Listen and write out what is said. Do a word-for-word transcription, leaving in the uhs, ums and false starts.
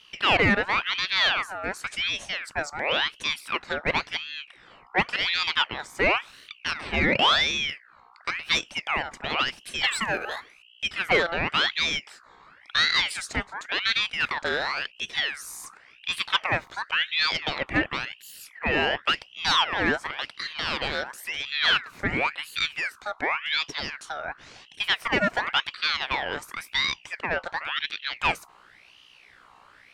This situation was practiced automatically. What do you know about yourself? And who are you? I hate it all to my life too soon. Because I know about it. I was just talking to a lady the other day because there's a couple of people in my apartments who are like not always like emergency and for the safest people I tend to. Because that's another thing about the animals is that people are the